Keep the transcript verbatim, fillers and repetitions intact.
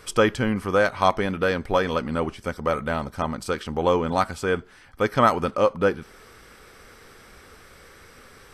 Stay tuned for that. Hop in today and play and let me know what you think about it down in the comment section below. And like I said, if they come out with an updated